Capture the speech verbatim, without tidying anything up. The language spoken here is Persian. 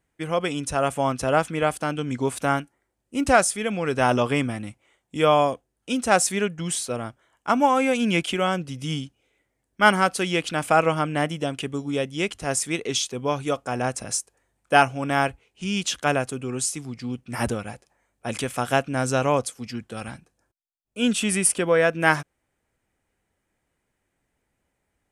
تصویرها به این طرف و آن طرف میرفتند و میگفتند این تصویر مورد علاقه منه یا این تصویر رو دوست دارم، اما آیا این یکی رو هم دیدی؟ من حتی یک نفر رو هم ندیدم که بگوید یک تصویر اشتباه یا غلط است. در هنر هیچ غلط و درستی وجود ندارد، بلکه فقط نظرات وجود دارند. این چیزی است که باید نه